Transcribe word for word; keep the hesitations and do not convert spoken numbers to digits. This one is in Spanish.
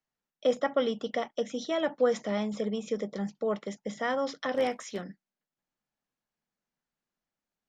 Esta política exigía la puesta en servicio de transportes pesados a reacción.